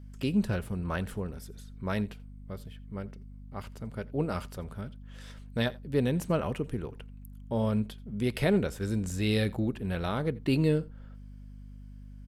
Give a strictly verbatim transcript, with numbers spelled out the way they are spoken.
Gegenteil von Mindfulness ist. Mind, weiß nicht, Mind, Achtsamkeit, Unachtsamkeit. Naja, wir nennen es mal Autopilot. Und wir kennen das. Wir sind sehr gut in der Lage, Dinge